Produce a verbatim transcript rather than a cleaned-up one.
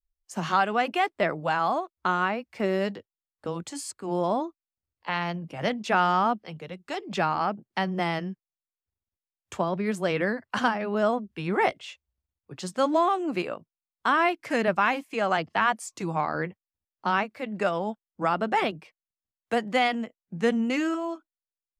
So how do I get there? Well, I could go to school and get a job and get a good job. And then twelve years later, I will be rich, which is the long view. I could, if I feel like that's too hard, I could go rob a bank. But then the new